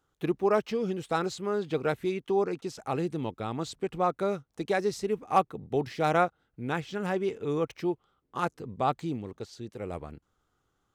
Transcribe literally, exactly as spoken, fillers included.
تِرٛپوٗرا چُھ ہِنٛدُستانس منٛز جغرافِیٲیی طور أکِس علاحدٕ مُقامس پیٚٹھ واقع تِکیٛازِ صِرِف اکھ بوٚڑ شاہراہ، نیشنل ہائی وے أٹھ، چُھ اَتھ باقٕے مُلکس سۭتۍ رَلاوان۔